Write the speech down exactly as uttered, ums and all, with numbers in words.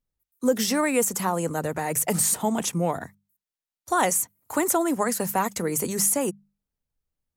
luxurious Italian leather bags, and so much more. Plus, Quince only works with factories that use safe,